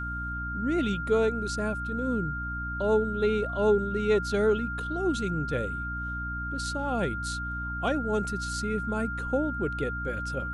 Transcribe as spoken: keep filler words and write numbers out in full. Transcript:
Really going this afternoon. Only, only it's early closing day. Besides, I wanted to see if my cold would get better.